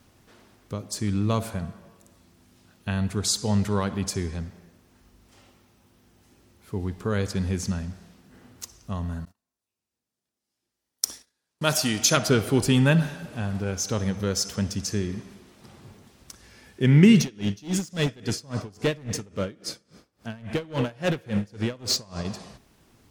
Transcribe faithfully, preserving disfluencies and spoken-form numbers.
but to love him and respond rightly to him. For we pray it in his name. Amen. Matthew chapter fourteen then, and uh, starting at verse twenty-two. Immediately Jesus made the disciples get into the boat and go on ahead of him to the other side,